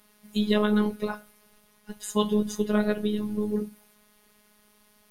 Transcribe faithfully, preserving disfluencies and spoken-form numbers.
I llevant en clar, et foto, et fotrà garbí en núvol.